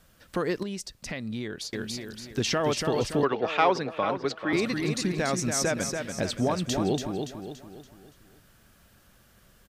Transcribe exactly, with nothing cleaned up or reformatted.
For at least ten years. The Charlottesville Affordable Housing Fund was created in two thousand seven as one tool